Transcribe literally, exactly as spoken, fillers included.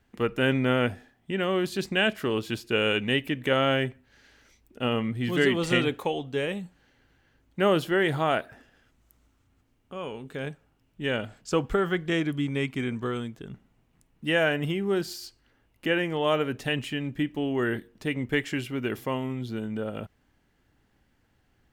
But then, uh, you know, it was just natural. It's just a naked guy. Um, he's was very. It, was ten- it a cold day? No, it was very hot. Oh, okay. Yeah. So perfect day to be naked in Burlington. Yeah, and he was getting a lot of attention. People were taking pictures with their phones, and uh,